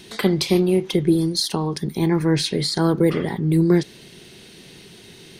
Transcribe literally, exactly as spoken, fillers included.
continued to be installed and anniversaries celebrated at numerous